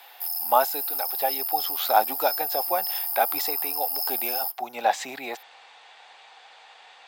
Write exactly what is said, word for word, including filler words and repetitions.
Masa tu nak percaya pun susah juga kan Safwan. Tapi saya tengok muka dia punyalah serius.